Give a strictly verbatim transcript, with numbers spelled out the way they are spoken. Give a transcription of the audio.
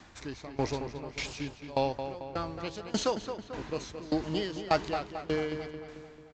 samorządności, to program precedensowy po prostu nie jest tak, jak